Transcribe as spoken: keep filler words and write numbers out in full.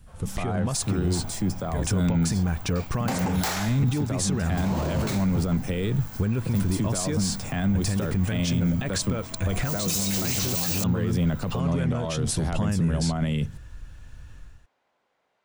For pure musculars, go to a boxing match or a prize book, and you'll be surrounded by everyone was unpaid. When looking for the osseous, attend a convention of expert like accountants, bankers, raising a couple million dollars to having some real money.